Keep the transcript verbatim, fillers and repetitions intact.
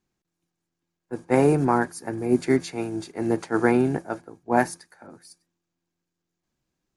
The bay marks a major change in the terrain of the west coast.